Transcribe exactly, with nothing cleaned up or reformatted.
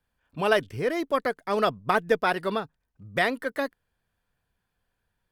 मलाई धेरै पटक आउन बाध्य पारेकोमा ब्याङ्कका